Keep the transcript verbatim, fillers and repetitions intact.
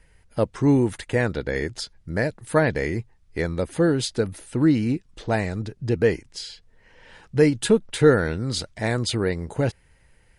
Approved candidates met Friday in the first of three planned debates. They took turns answering questions.